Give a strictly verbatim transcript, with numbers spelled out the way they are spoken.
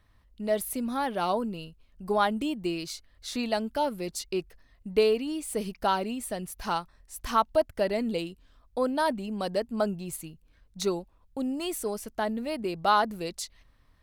ਨਰਸਿਮਹਾ ਰਾਓ ਨੇ ਗੁਆਂਢੀ ਦੇਸ਼ ਸ੍ਰੀਲੰਕਾ ਵਿੱਚ ਇੱਕ ਡੇਅਰੀ ਸਹਿਕਾਰੀ ਸੰਸਥਾ ਸਥਾਪਤ ਕਰਨ ਲਈ ਉਨ੍ਹਾਂ ਦੀ ਮਦਦ ਮੰਗੀ ਸੀ, ਜੋ ਉੱਨੀ ਸੌ ਸਤੱਨਵੇਂ ਦੇ ਬਾਅਦ ਵਿੱਚ